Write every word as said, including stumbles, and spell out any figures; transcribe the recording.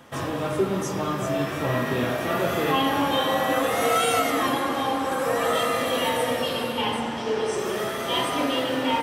zweihundertfünfundzwanzig von der Thunderfeld.